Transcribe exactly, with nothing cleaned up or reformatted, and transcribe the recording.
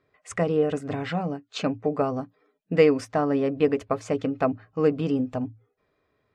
Скорее раздражала, чем пугала. Да и устала я бегать по всяким там лабиринтам.